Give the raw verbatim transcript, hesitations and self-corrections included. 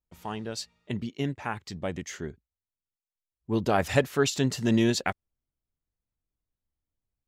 find us and be impacted by the truth. We'll dive headfirst into the news after